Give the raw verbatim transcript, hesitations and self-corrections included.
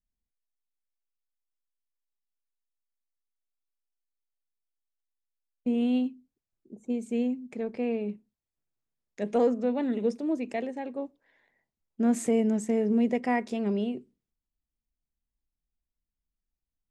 Sí, sí, sí, creo que a todos, pues, bueno, el gusto musical es algo, no sé, no sé, es muy de cada quien. A mí